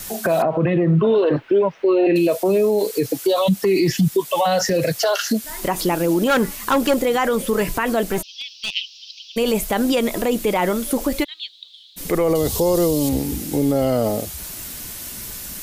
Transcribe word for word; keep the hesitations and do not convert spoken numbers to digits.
busca a poner en duda el triunfo del apruebo, efectivamente es un punto más hacia el rechazo. Tras la reunión, aunque entregaron su respaldo al presidente, ellos también reiteraron sus cuestionamientos. Pero a lo mejor una